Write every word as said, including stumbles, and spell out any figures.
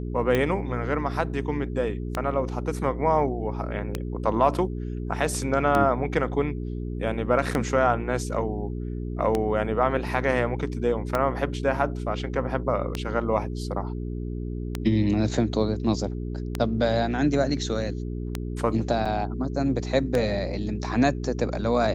وابينه من غير ما حد يكون متضايق. فانا لو اتحطيت في مجموعه وح... يعني وطلعته، احس ان انا ممكن اكون يعني برخم شويه على الناس، او او يعني بعمل حاجه هي ممكن تضايقهم، فانا ما بحبش اضايق حد، فعشان كده بحب ابقى شغال لوحدي الصراحه. امم انا فهمت وجهة نظرك. طب انا عندي بقى ليك سؤال. اتفضل. انت عامة بتحب الامتحانات تبقى اللي هو